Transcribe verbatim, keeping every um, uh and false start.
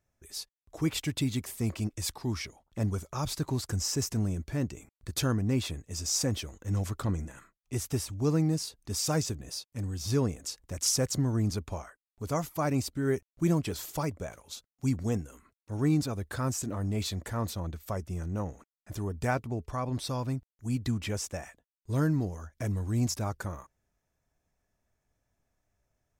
Quick strategic thinking is crucial, and with obstacles consistently impending, determination is essential in overcoming them. It's this willingness, decisiveness, and resilience that sets Marines apart. With our fighting spirit, we don't just fight battles, we win them. Marines are the constant our nation counts on to fight the unknown, and through adaptable problem solving, we do just that. Learn more at marines dot com.